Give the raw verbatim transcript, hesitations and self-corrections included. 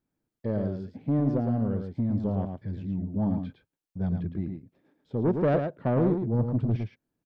as hands-on or as hands-off as you want them to be. So with that, Carly, welcome to the show.